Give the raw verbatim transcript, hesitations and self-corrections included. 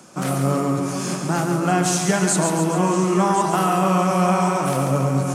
من لشگر سالالله